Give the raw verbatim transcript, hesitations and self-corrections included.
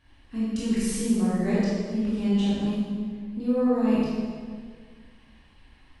"I do see, Margaret," he began gently. "You are right.